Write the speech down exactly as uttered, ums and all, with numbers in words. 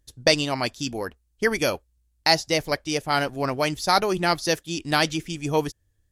Just banging on my keyboard. Here we go. S deflektiert van het worden wijn. Sado ich nav sevki, najji fi vyhovis.